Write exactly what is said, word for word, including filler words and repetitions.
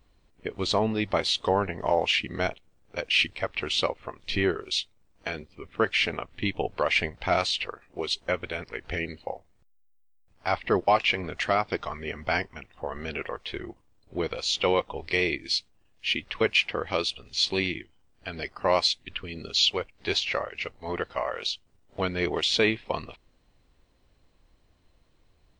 It was only by scorning all she met that she kept herself from tears, and the friction of people brushing past her was evidently painful. After watching the traffic on the Embankment for a minute or two, with a stoical gaze, she twitched her husband's sleeve, and they crossed between the swift discharge of motor cars. When they were safe on the